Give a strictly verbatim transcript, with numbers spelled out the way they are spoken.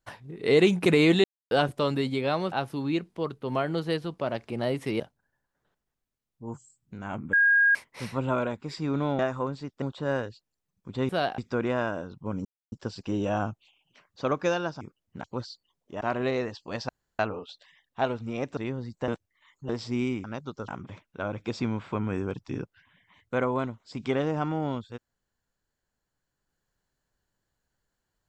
Era increíble hasta donde llegamos a subir por tomarnos eso para que nadie se diera. Uf, nada, hombre. Y pues la verdad es que sí, uno ya de joven sí tiene muchas, muchas O sea, historias bonitas, así que ya solo quedan las, nah, pues, ya darle después a, a los, a los nietos, hijos y tal, les sí, anécdotas, hombre. La verdad es que sí me fue muy divertido. Pero bueno, si quieres dejamos